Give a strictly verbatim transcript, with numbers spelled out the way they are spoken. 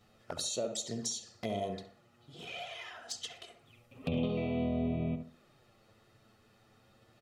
of substance and yeah, let's check it.